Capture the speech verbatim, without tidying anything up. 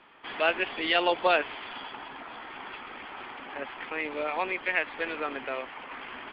Buzz, it's the yellow bus. That's clean, but only if it has spinners on it though.